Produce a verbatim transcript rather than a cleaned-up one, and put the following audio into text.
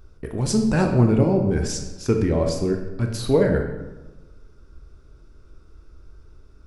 "It wasn't that one at all, miss," said the ostler, "I'd swear."